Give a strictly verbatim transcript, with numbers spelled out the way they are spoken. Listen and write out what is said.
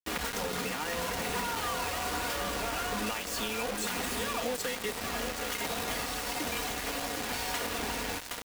Nice yield. We'll take it.